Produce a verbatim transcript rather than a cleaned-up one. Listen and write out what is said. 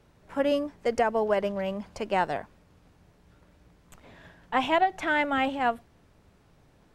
putting the double wedding ring together. Ahead of time I have